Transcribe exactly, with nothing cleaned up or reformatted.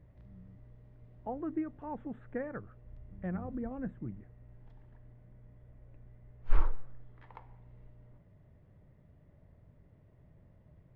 All of the apostles scatter. And I'll be honest with you.